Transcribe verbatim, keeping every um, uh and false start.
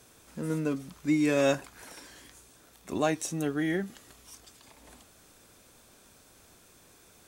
And then the the uh, the lights in the rear.